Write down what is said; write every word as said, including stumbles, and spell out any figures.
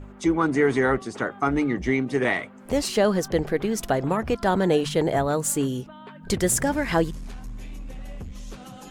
two one zero zero to start funding your dream today. This show has been produced by Market Domination, L L C. To discover how you